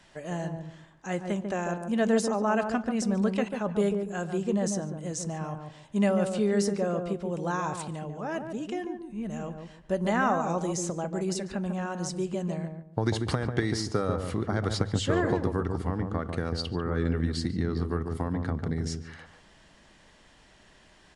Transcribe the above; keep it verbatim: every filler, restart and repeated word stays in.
And I think that, you know, there's a lot of companies, I mean, look at how big uh, veganism is now. You know, a few years ago, people would laugh, you know, what, vegan? You know, but now all these celebrities are coming out as vegan. They're all these plant-based uh, food. I have a second show called the Vertical Farming Podcast where I interview C E Os of vertical farming companies.